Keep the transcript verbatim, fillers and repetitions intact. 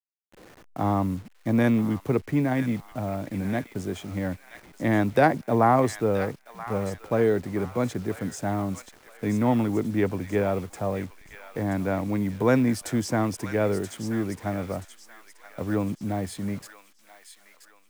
Um, and then we put a P ninety uh, in the neck position here, and that allows the, the player to get a bunch of different sounds that he normally wouldn't be able to get out of a Tele. And uh, when you blend these two sounds together, it's really kind of a, a real nice, unique